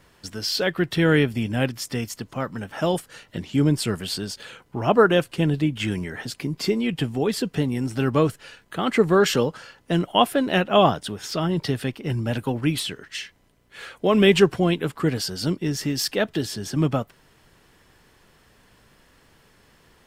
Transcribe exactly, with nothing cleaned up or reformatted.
The Secretary of the United States Department of Health and Human Services, Robert F. Kennedy Junior, has continued to voice opinions that are both controversial and often at odds with scientific and medical research. One major point of criticism is his skepticism about